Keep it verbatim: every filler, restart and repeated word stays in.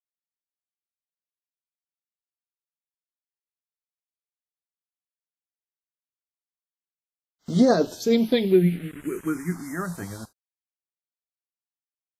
Yeah, it's the same thing with with, with your thing.